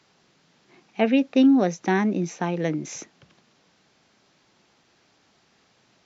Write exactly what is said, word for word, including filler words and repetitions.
everything was done in silence